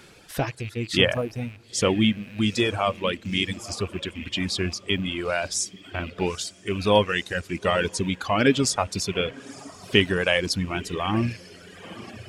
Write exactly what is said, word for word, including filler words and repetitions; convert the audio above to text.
fact and fiction yeah. type thing. So we we did have like meetings and stuff with different producers in the U S, um, but it was all very carefully guarded. So we kind of just had to sort of figure it out as we went along.